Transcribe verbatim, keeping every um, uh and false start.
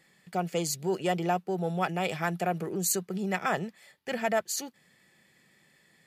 Akaun Facebook yang dilapor memuat naik hantaran berunsur penghinaan terhadap Sultan